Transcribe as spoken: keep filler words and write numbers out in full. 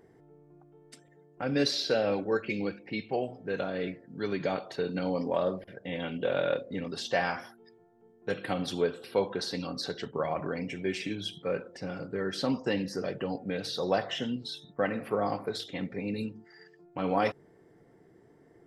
I miss uh, working with people that I really got to know and love, and uh, you know, the staff that comes with focusing on such a broad range of issues. But uh, there are some things that I don't miss: elections, running for office, campaigning. My wife